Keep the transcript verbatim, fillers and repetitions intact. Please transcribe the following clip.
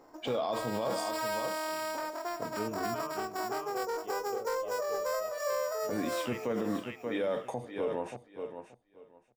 Arzt von was? Also ich würde bei dem ja, Kochburger.